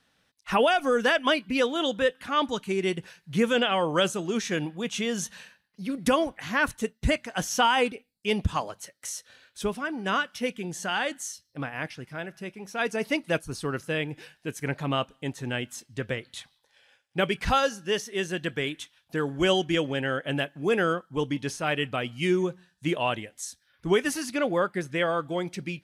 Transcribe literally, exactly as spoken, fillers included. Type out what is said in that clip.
However, that might be a little bit complicated given our resolution, which is you don't have to pick a side in politics. So if I'm not taking sides, am I actually kind of taking sides? I think that's the sort of thing that's going to come up in tonight's debate. Now, because this is a debate, there will be a winner, and that winner will be decided by you, the audience. The way this is going to work is there are going to be